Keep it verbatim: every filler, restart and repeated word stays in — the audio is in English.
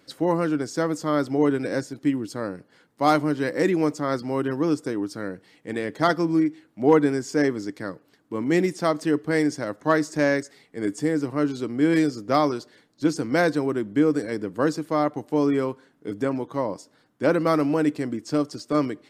It's four hundred seven times more than the S and P return, five hundred eighty-one times more than real estate return, and incalculably more than the savings account. But many top-tier paintings have price tags in the tens of hundreds of millions of dollars. Just imagine what a building a diversified portfolio of them will cost. That amount of money can be tough to stomach